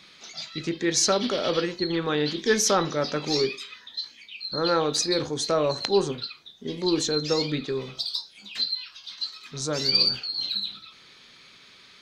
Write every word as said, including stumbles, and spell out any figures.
И теперь самка, обратите внимание, теперь самка атакует. Она вот сверху встала в позу и буду сейчас долбить его. Замерла.